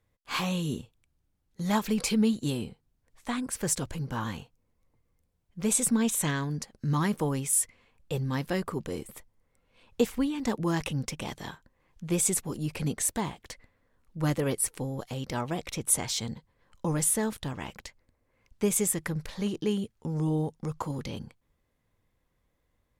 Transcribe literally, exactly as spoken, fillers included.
Hey, lovely to meet you. Thanks for stopping by. This is my sound, my voice, in my vocal booth. If we end up working together, this is what you can expect, whether it's for a directed session or a self-direct. This is a completely raw recording.